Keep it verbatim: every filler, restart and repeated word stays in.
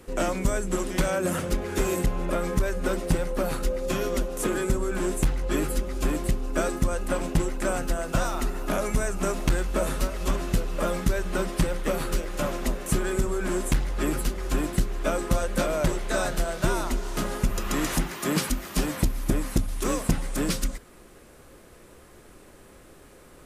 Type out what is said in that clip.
Am gaz dok lala, eh, am gaz dok chepa. Serege bulut, bit, bit. Dak batam kutana na. Am gaz dok pepa, am gaz dok chepa. Serege bulut, bit, bit. Dak batam kutana na. Bit, bit, bit, bit, bit, bit.